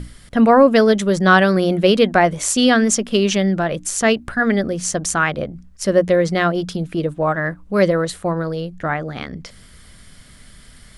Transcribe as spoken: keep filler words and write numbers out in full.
Tamboro village was not only invaded by the sea on this occasion, but its site permanently subsided, so that there is now eighteen feet of water where there was formerly dry land.